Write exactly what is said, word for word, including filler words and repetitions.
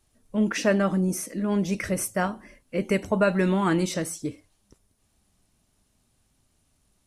Onchanornis longicresta était probablement un échassier.